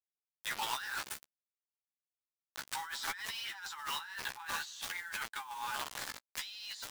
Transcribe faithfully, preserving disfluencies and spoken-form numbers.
you will live. For as many as are led by the Spirit of God, these